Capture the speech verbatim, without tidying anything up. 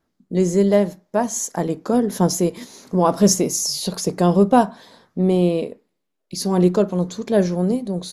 Les élèves passent à l'école, enfin c'est... Bon après c'est c'est sûr que c'est qu'un repas, mais ils sont à l'école pendant toute la journée, donc